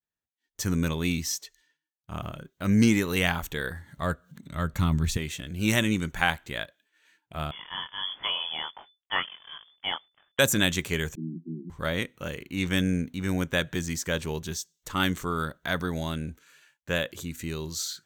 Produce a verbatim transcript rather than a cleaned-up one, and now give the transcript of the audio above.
to the Middle East uh, immediately after our our conversation. He hadn't even packed yet. Uh, that's an educator thing, right? Like even even with that busy schedule, just time for everyone that he feels